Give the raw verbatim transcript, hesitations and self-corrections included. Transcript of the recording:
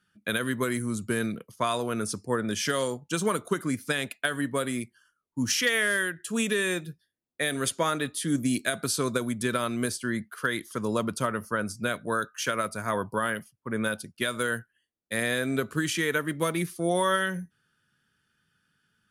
and everybody who's been following and supporting the show. Just want to quickly thank everybody who shared, tweeted, and responded to the episode that we did on Mystery Crate for the Le Batard and Friends Network. Shout out to Howard Bryant for putting that together. And appreciate everybody for